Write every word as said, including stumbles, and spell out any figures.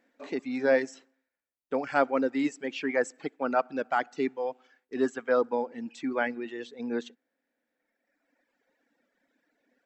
If you guys don't have one of these, make sure you guys pick one up in the back table. It is available in two languages, English